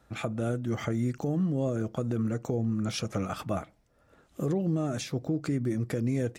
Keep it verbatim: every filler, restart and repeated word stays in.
الحداد يحييكم ويقدم لكم نشرة الأخبار. رغم الشكوك بإمكانية